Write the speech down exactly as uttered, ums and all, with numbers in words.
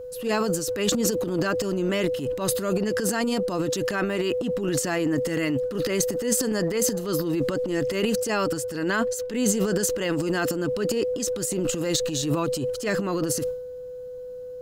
Стояват за спешни законодателни мерки, по-строги наказания, повече камери и полицаи на терен. Протестите са на десет възлови пътни артерии в цялата страна с призива да спрем войната на пътя и спасим човешки животи. В тях могат да се